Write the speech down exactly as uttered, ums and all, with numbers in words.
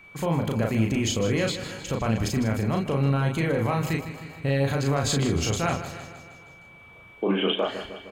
με τον καθηγητή Ιστορίας στο Πανεπιστήμιο Αθηνών, τον κύριο Ευάνθη ε, Χατζηβασιλείου. Σωστά? Πολύ σωστά.